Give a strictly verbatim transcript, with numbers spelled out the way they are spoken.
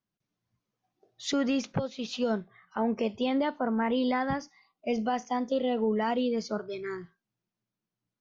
Su disposición, aunque tiende a formar hiladas, es bastante irregular y desordenada.